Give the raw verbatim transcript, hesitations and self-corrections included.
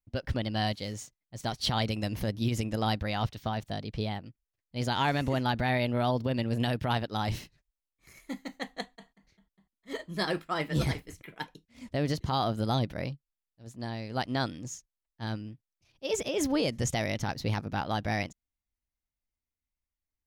Bookman emerges and starts chiding them for using the library after five thirty p.m. And he's like, I remember when librarians were old women with no private life. No private yeah. life is great. They were just part of the library. There was no, like nuns. Um, it is, it is weird, the stereotypes we have about librarians.